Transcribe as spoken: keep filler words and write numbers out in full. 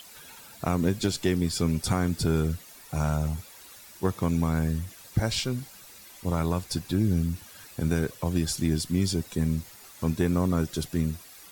Um, it just gave me some time to uh, work on my passion, what I love to do, and, and that obviously is music. And from then on, I've just been